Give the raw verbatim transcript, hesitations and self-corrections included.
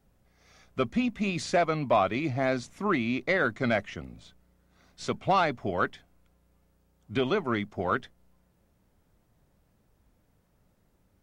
The P P seven body has three air connections: supply port, delivery port,